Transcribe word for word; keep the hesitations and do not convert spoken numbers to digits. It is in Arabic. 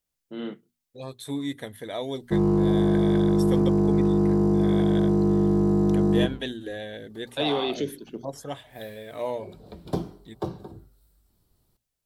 امم. طه دسوقي كان في الأول كان ستاند اب كوميدي، كان آه، كان بيعمل آه، ايوه ايوه، بيطلع في شفته شفته. مسرح اه آه،